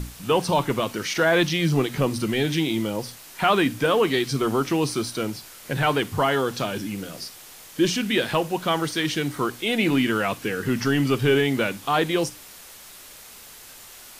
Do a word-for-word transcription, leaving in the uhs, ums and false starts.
They'll talk about their strategies when it comes to managing emails, how they delegate to their virtual assistants, and how they prioritize emails. This should be a helpful conversation for any leader out there who dreams of hitting that ideal